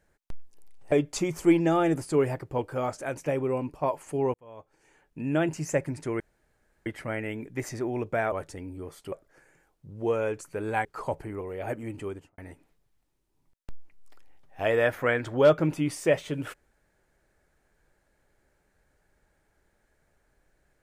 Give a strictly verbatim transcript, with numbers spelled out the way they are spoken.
two thirty-nine of the Story Hacker podcast, and today we're on part four of our ninety second story training. This is all about writing your story, words, the lag copy. I hope you enjoy the training. Hey there friends, welcome to session